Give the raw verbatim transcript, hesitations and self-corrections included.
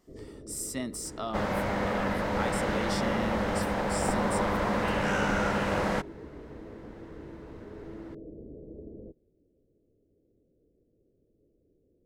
sense of, of isolation, this false sense of